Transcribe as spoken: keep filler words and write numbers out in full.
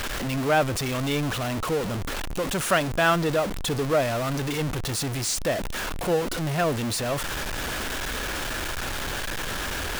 in gravity on the incline caught them. Doctor Frank bounded up to the rail under the impetus of his step, caught and held himself,